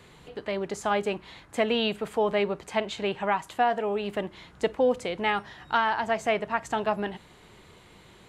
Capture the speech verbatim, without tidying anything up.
that they were deciding to leave before they were potentially harassed further or even deported. Now, uh, as I say, the Pakistan government